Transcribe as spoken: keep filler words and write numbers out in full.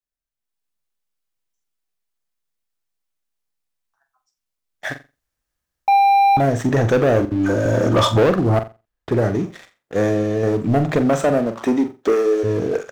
انا يا سيدي هتابع ال- الاخبار وهعمل عليه. آه، ممكن مثلا ابتدي